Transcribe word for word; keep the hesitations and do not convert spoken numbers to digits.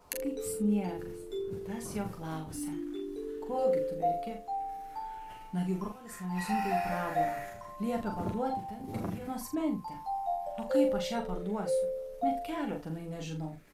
kaip sniegas. Tas jo klausia, kogi tu verki? Nagi brolis mane siuntė į pragarą, liepia parduoti ten kiaulienos mentę. O kaip aš ją parduosiu? Net kelio tenai nežinau.